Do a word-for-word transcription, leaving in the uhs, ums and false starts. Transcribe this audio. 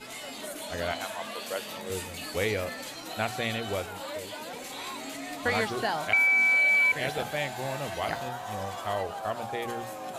I gotta have my professionalism way up. Not saying it wasn't. For yourself. As, as a fan growing up, watching, yeah. you know, how commentators